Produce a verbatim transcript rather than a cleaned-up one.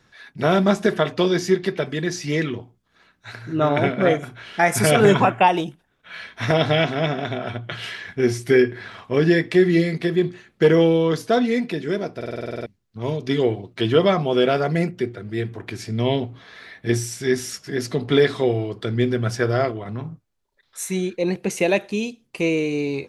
Nada más te faltó decir que también es cielo. No, pues a eso se lo dejo a Cali. Este, oye, qué bien, qué bien. Pero está bien que llueva, ta- ¿no? Digo, que llueva moderadamente también, porque si no es, es, es complejo también demasiada agua, ¿no? Sí, en especial aquí que